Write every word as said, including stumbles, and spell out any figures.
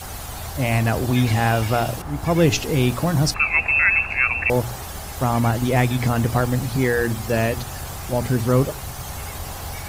And uh, we have uh, we published a Cornhusker from uh, the AggieCon department here that Walters wrote